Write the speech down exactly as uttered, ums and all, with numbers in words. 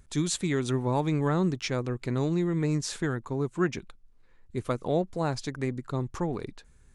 Two spheres revolving around each other can only remain spherical if rigid. If at all plastic, they become prolate.